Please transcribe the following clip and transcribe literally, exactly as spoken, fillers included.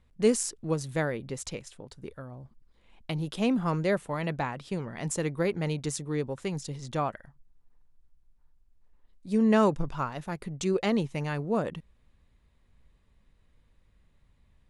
This was very distasteful to the Earl, and he came home therefore in a bad humor, and said a great many disagreeable things to his daughter. "You know, Papa, if I could do anything I would."